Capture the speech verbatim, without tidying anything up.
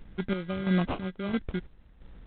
They're very much like white people.